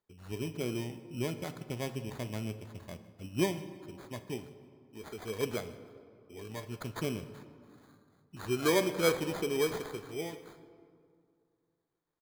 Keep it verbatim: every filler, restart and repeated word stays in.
דברים כאלו, לא הייתה כתבה הזו בכלל מעניינת אף אחד. היום, זה נשמע טוב, יש איזה הדליין, הוא אמר זה קמצנת. זה לא המקרה היחידי שאני רואה שחברות